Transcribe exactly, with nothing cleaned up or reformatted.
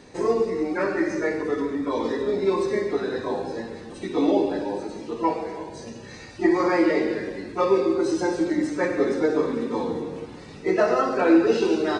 Pronti un grande rispetto per l'uditorio, e quindi ho scritto delle cose, ho scritto molte cose, ho scritto troppe cose, che vorrei leggervi, proprio in questo senso di rispetto rispetto all'uditorio. E dall'altra invece una